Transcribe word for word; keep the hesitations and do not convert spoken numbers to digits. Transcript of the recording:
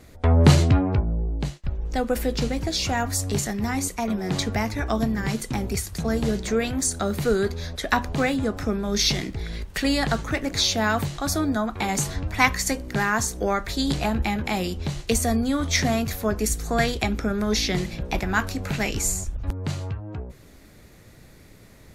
The refrigerator shelves is a nice element to better organize and display your drinks or food to upgrade your promotion. Clear acrylic shelf, also known as plexiglass or P M M A, is a new trend for display and promotion at the marketplace.